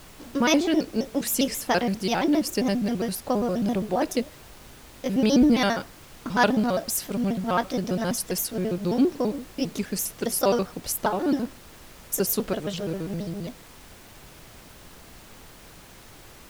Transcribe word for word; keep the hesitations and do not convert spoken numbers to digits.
майже у всіх сферах діяльності, не обов'язково на роботі, вміння гарно сформулювати, донести свою думку в якихось стресових обставинах – це суперважливе вміння.